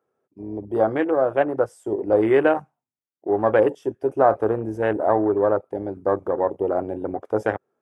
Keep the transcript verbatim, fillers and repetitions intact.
م بيعملوا أغاني بس قليلة، وما بقتش بتطلع ترند زي الأول ولا بتعمل ضجة برضه، لأن اللي مكتسح